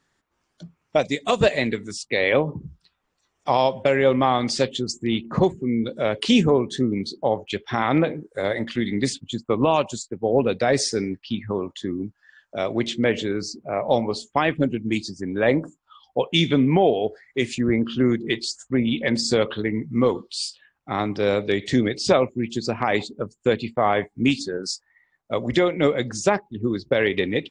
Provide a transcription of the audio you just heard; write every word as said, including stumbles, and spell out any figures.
At the other end of the scale are burial mounds such as the Kofun uh, keyhole tombs of Japan, uh, including this, which is the largest of all, a Daisen keyhole tomb, uh, which measures uh, almost five hundred meters in length, or even more if you include its three encircling moats. And uh, the tomb itself reaches a height of thirty-five meters. Uh, we don't know exactly who is buried in it,